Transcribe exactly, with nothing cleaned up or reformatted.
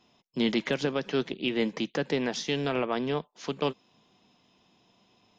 Nire ikasle batzuek identitate nazionala baino futbol